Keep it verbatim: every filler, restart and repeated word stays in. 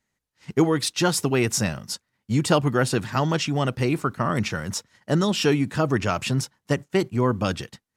It works just the way it sounds. You tell Progressive how much you want to pay for car insurance, and they'll show you coverage options that fit your budget.